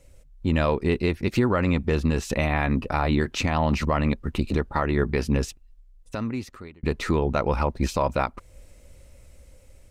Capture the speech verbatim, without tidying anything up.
you know, if, if you're running a business and uh, you're challenged running a particular part of your business, somebody's created a tool that will help you solve that.